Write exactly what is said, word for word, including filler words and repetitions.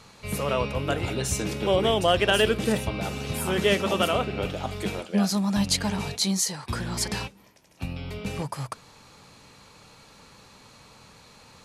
空を飛んだり物を曲げられるってすげえことだろ。望まない力は人生を狂わせた。僕は